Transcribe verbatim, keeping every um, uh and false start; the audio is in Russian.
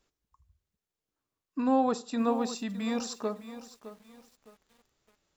новости новосибирска